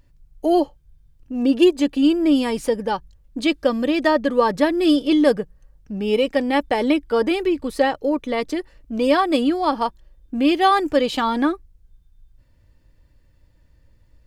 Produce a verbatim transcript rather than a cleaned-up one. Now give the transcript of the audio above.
ओह्, मिगी जकीन नेईं आई सकदा जे कमरे दा दरोआजा नेईं हिल्लग! मेरे कन्नै पैह्लें कदें बी कुसै होटलै च नेहा नेईं होआ हा। में र्हान परेशान आं!